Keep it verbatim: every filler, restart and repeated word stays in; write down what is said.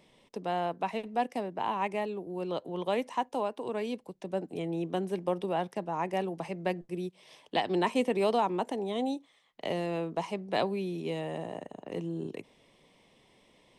كنت ب- بحب اركب بقى عجل، ول- ولغايه حتى وقت قريب كنت بن يعني بنزل برضو بركب عجل وبحب اجري. لا، من ناحيه الرياضه عامه يعني. أه بحب قوي. أه